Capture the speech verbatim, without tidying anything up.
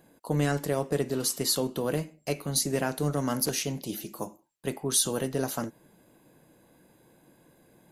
Come altre opere dello stesso autore, è considerato un romanzo scientifico, precursore della fantascienza.